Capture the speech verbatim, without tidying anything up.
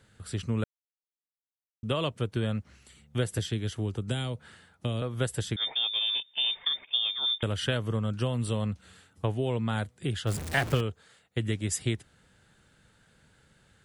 is nulla. De alapvetően veszteséges volt a Dow, a veszteséges a Chevron, a Johnson, a Walmart és az Apple egy egész hét